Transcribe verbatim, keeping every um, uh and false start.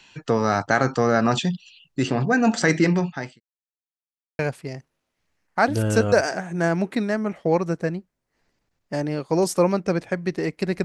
toda la tarde, toda la noche. Dijimos, bueno, pues hay tiempo, hay que... شغف يعني. عارف تصدق ده احنا ممكن نعمل الحوار ده تاني؟ يعني خلاص طالما انت بتحب ت- كده كده